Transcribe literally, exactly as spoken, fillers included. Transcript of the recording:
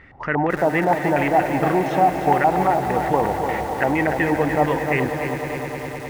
Mujer muerta de nacionalidad rusa por arma de fuego. También ha sido encontrado el